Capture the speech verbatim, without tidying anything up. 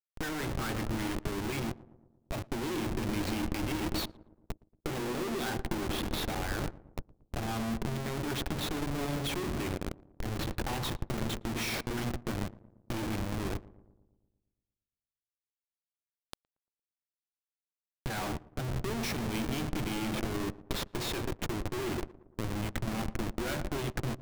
very high degree of belief, of belief in these E P Ds. For the low lactose sire, um, you know, there's considerable uncertainty, and as a consequence, we shrink them even more. Now, unfortunately, E P Ds are specific to a breed, and you cannot directly